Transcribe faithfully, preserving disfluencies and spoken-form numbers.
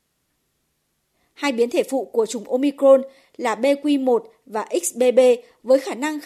Hai biến thể phụ của chủng Omicron là B Q một và X B B với khả năng